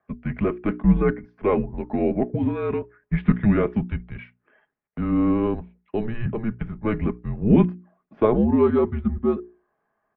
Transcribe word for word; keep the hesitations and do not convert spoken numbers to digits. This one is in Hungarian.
Itt leftekülnek, ráugrnak a vakózanára, és tök jól játszott itt is. Ö, ami, ami picit meglepő volt, számomra legalábbis, de mivel